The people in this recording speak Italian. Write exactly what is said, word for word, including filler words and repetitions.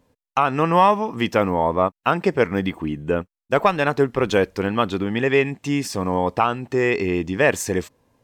Anno nuovo, vita nuova, anche per noi di Quid. Da quando è nato il progetto nel maggio duemilaventi sono tante e diverse le